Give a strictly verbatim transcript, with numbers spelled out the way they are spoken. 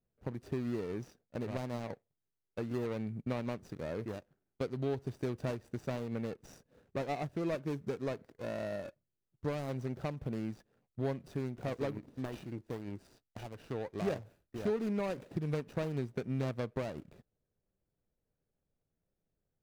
probably two years, and it right. ran out a year and nine months ago. Yeah. But the water still tastes the same, and it's like I, I feel like there's that like uh, brands and companies want to encourage like making things have a short life. Yeah. yeah. Surely Nike could invent trainers that never break.